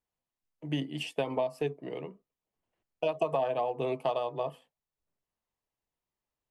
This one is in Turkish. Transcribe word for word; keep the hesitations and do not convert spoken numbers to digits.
Bir işten bahsetmiyorum. Hayata dair aldığın kararlar.